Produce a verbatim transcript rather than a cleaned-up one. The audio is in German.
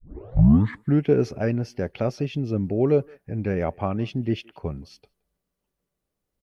Die Buschblüte ist eines der klassischen Symbole in der japanischen Dichtkunst.